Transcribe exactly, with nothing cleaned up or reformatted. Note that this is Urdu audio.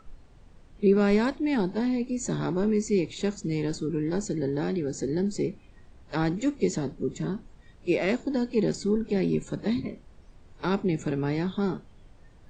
روایات میں آتا ہے کہ صحابہ میں سے ایک شخص نے رسول اللہ صلی اللہ علیہ وسلم سے تعجب کے ساتھ پوچھا کہ اے خدا کے رسول، کیا یہ فتح ہے؟ آپ نے فرمایا ہاں۔